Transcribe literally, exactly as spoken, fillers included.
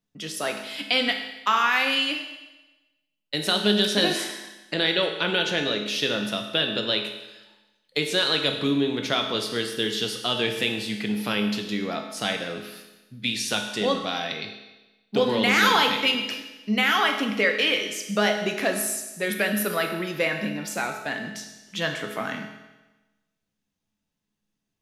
just like, and I... And South Bend just has, and I don't, I'm not trying to like shit on South Bend, but like, it's not like a booming metropolis where there's just other things you can find to do outside of be sucked in well, by the well, world. Well, now I think, now I think there is, but because there's been some like revamping of South Bend, gentrifying.